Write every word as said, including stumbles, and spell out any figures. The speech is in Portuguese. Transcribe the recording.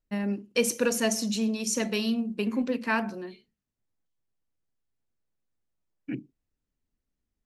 esse processo de início é bem, bem complicado, né?